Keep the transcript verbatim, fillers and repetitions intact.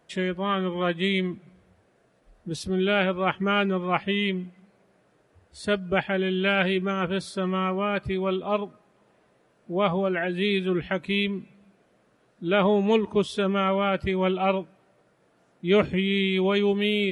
الشيطان الرجيم. بسم الله الرحمن الرحيم. سبح لله ما في السماوات والأرض وهو العزيز الحكيم. له ملك السماوات والأرض يحيي ويميت